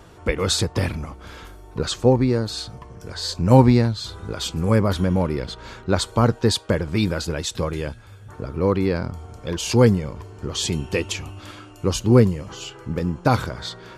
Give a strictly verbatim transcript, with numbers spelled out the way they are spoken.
pero es eterno. Las fobias, las novias, las nuevas memorias, las partes perdidas de la historia, la gloria, el sueño, los sin techo, los dueños, ventajas,